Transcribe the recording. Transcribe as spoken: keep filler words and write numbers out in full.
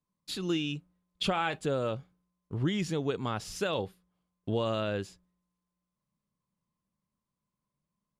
actually tried to reason with myself was